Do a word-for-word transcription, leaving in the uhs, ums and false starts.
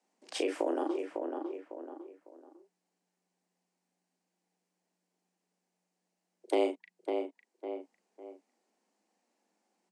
Chifuno, chifuno, chifuno, chifuno. Eh, eh, eh, eh.